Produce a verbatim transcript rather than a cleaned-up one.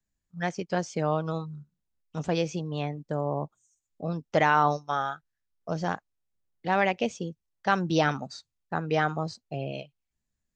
una situación, un, un fallecimiento, un trauma. O sea, la verdad que sí, cambiamos, cambiamos. eh,